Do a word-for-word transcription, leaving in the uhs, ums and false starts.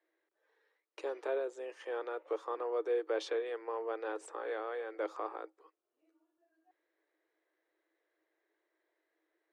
کمتر از این خیانت به خانواده بشری ما و نسل‌های آینده خواهد بود.